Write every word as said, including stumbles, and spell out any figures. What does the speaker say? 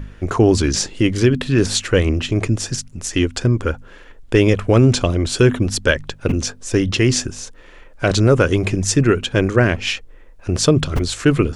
causes, he exhibited a strange inconsistency of temper, being at one time circumspect and sagacious, at another inconsiderate and rash, and sometimes frivolous.